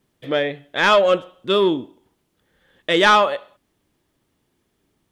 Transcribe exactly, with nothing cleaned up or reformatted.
man. I don't, dude. And y'all.